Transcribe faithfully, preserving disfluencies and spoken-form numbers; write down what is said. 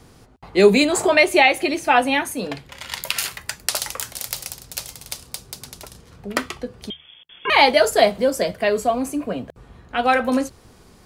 Eu vi nos comerciais que eles fazem assim. Puta que... É, deu certo, deu certo. Caiu só uns cinquenta. Agora vamos...